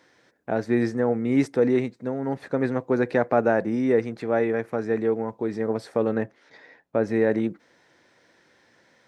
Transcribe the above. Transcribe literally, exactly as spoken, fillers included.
Às vezes, né, um misto ali, a gente não, não fica a mesma coisa que a padaria, a gente vai, vai fazer ali alguma coisinha, como você falou, né? Fazer ali